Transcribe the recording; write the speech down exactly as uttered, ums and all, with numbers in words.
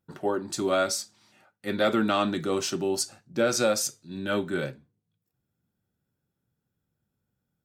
important to us, and other non-negotiables does us no good.